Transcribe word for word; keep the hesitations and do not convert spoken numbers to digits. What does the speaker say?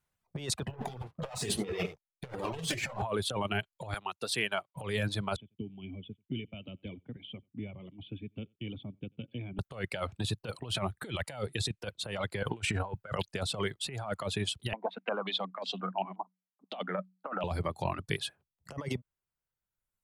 viisikymmentäluvun rasismi, niin Lucy Show oli sellainen ohjelma, että siinä oli ensimmäiset tummaihoiset ylipäätään telkkarissa vierailemassa. Sitten niille sanottiin, että eihän ne toi käy. Niin sitten Lucy sanoi, kyllä käy. Ja sitten sen jälkeen Lucy Show perutti. Ja se oli siihen aikaan siis Jenkässä television katsotuin ohjelma. Tämä on kyllä todella hyvä kuuloinen biisi. Tämäkin